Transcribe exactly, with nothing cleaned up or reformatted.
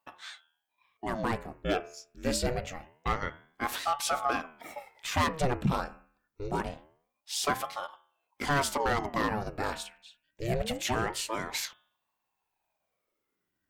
Now, Michael. Yes. This imagery uh-huh. of heaps of men trapped in a pile, muddy, suffocating, cast around the battle of the bastards. The image of giants. Yes.